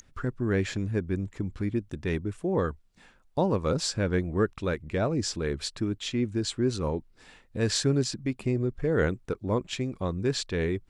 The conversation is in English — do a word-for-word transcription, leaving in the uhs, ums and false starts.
Preparation had been completed the day before, all of us having worked like galley slaves to achieve this result as soon as it became apparent that launching on this day